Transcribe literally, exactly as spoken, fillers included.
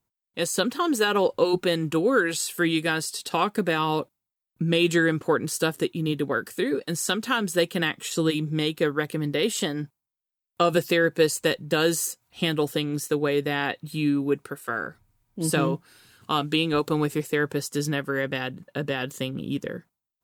Yeah, sometimes that'll open doors for you guys to talk about major important stuff that you need to work through. And sometimes they can actually make a recommendation of a therapist that does handle things the way that you would prefer. Mm-hmm. So um, being open with your therapist is never a bad a bad thing either.